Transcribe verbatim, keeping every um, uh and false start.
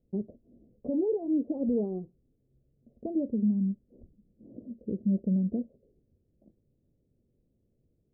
Tak? Komura mi siadła. Skąd ja to znam? To jest mój komentarz.